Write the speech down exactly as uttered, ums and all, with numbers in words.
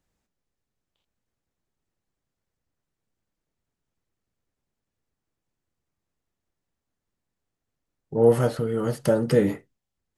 Uf, ha subido bastante.